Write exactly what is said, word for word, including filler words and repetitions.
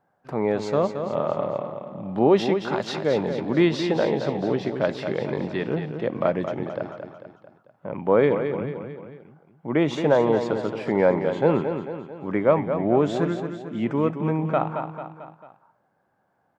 통해서 어, 무엇이 가치가 있는지, 우리 신앙에서 무엇이 가치가 있는지를 이렇게 말해줍니다. 뭐예요, 여러분? 우리 신앙에 있어서 중요한 것은 우리가 무엇을 이루었는가,